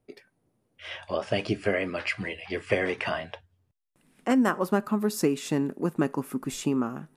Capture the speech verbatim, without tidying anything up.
Well, thank you very much, Marina. You're very kind. And that was my conversation with Michael Fukushima.